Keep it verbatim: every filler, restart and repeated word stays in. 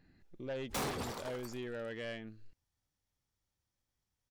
Late with O zero again.